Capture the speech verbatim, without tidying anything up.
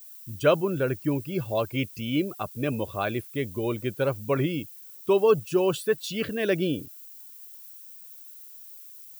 जब उन लड़कियों की हॉकी टीम अपने मुखालिफ के गोल की तरफ बढ़ी तो वो जोश से चीखने लगीं।